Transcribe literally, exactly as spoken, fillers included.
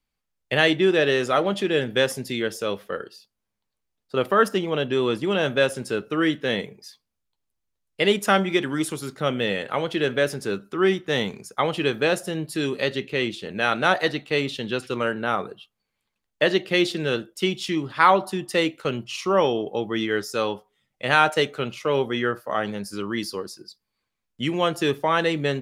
And how you do that is I want you to invest into yourself first. So the first thing you want to do is you want to invest into three things. Anytime you get resources come in, I want you to invest into three things. I want you to invest into education. Now, not education just to learn knowledge. Education to teach you how to take control over yourself and how to take control over your finances and resources. You want to find a mentor